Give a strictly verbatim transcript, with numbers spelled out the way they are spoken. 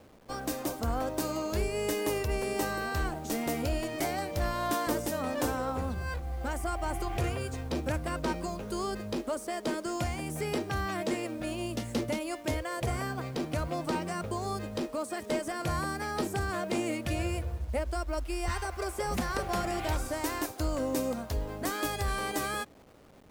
Volto e viagem internacional. Mas só basta um print pra acabar com tudo. Você dando em cima de mim. Tenho pena dela, que amo um vagabundo. Com certeza ela não sabe que eu tô bloqueada pro seu namoro dar certo.